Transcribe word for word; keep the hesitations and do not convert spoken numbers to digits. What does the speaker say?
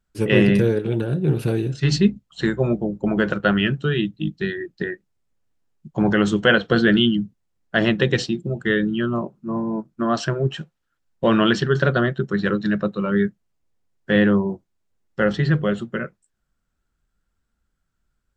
¿Se puede quitar Eh, de la nada? Yo no sabía. sí, sí, sí, como, como, como que tratamiento y, y te, te- como que lo superas pues de niño. Hay gente que sí, como que de niño no, no, no hace mucho o no le sirve el tratamiento y pues ya lo tiene para toda la vida. Pero, pero sí se puede superar.